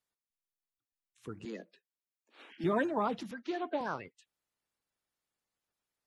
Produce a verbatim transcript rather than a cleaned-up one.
Forget. You're in the right to forget about it.